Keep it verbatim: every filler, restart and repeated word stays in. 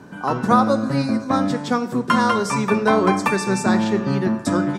I'll probably eat lunch at Chung Fu Palace, even though it's Christmas I should eat a turkey.